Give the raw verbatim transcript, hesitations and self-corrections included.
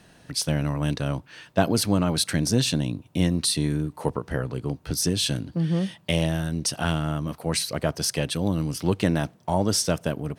It's there in Orlando. That was when I was transitioning into corporate paralegal position. Mm-hmm. And, um, of course, I got the schedule and was looking at all the stuff that would